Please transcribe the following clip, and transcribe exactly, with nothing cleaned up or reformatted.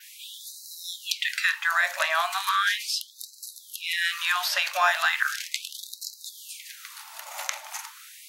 to cut directly on the lines, and you'll see why later.